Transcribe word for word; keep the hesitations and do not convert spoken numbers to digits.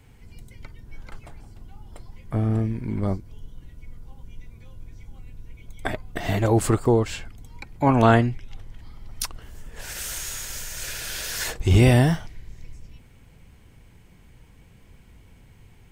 Um, well, Hello Freakers online. Yeah.